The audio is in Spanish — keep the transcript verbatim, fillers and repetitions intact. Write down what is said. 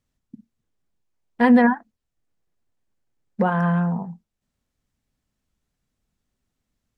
Ana, wow.